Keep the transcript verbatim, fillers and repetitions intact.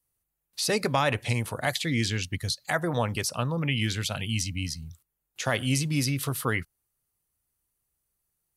Say goodbye to paying for extra users because everyone gets unlimited users on EasyBeesy. Try EasyBeesy for free.